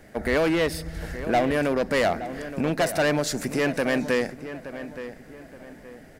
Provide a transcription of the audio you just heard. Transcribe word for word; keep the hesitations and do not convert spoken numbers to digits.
Lo que hoy es la Unión Europea, nunca estaremos suficientemente